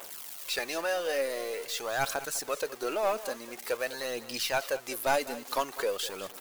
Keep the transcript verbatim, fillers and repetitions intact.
כשאני אומר שהוא היה אחת הסיבות הגדולות, אני מתכוון לגישת ה-divide and conquer שלו.